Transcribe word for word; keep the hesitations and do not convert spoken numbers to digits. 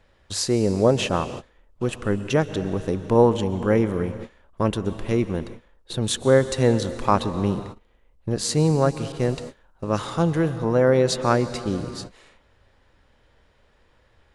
see in one shop, which projected with a bulging bravery onto the pavement some square tins of potted meat, and it seemed like a hint of a hundred hilarious high teas.